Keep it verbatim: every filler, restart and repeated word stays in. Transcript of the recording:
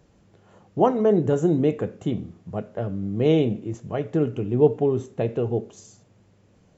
One man doesn't make a team, but a Mane is vital to Liverpool's title hopes.